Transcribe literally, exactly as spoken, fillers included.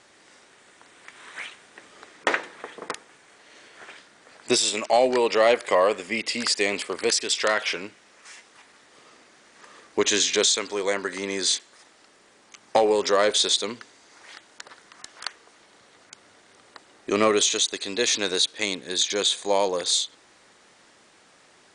This is an all-wheel drive car. The V T stands for viscous traction, which is just simply Lamborghini's all-wheel drive system. You'll notice just the condition of this paint is just flawless.